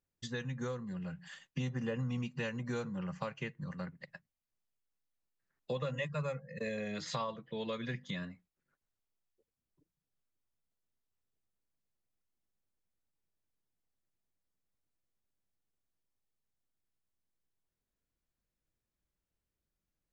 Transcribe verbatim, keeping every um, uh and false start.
yüzlerini görmüyorlar. Birbirlerinin mimiklerini görmüyorlar. Fark etmiyorlar bile yani. O da ne kadar e, sağlıklı olabilir ki yani.